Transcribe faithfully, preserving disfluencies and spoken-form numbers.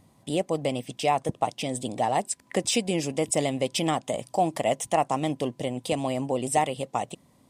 terapie pot beneficia atât pacienți din Galați, cât și din județele învecinate. Concret, tratamentul prin chemoembolizare hepatică